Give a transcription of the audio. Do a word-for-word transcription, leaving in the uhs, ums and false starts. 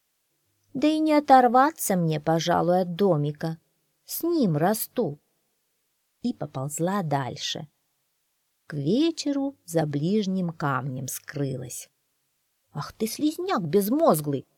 Да и не оторваться мне, пожалуй, от домика. С ним расту. И поползла дальше. К вечеру за ближним камнем скрылась. «Ах ты, слизняк безмозглый!